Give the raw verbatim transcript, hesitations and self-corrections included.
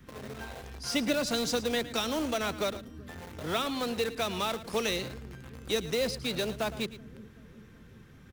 शीघ्र संसद में कानून बनाकर राम मंदिर का मार्ग खोले, यह देश की जनता की